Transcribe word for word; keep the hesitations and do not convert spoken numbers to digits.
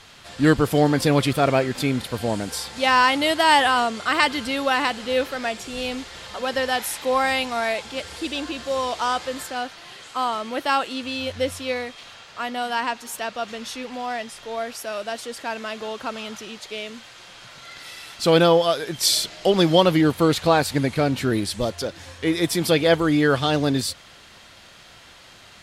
your performance and what you thought about your team's performance? Yeah, I knew that um, I had to do what I had to do for my team, whether that's scoring or get, keeping people up and stuff. Um, without Evie this year, I know that I have to step up and shoot more and score, so that's just kind of my goal coming into each game. So I know uh, it's only one of your first Classic in the countries, but uh, it, it seems like every year Highland is